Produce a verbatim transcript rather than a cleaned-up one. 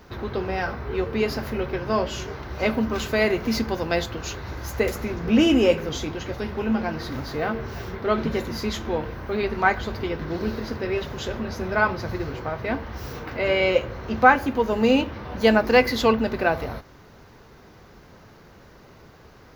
τομέα, οι οποίες αφιλοκερδώς έχουν προσφέρει τις υποδομές τους στην πλήρη έκδοσή τους, και αυτό έχει πολύ μεγάλη σημασία. Πρόκειται για τη Cisco, πρόκειται για τη Microsoft και για την Google, τρεις εταιρείες που έχουν συνδράμει σε αυτή την προσπάθεια. Ε, υπάρχει υποδομή για να τρέξει σε όλη την επικράτεια.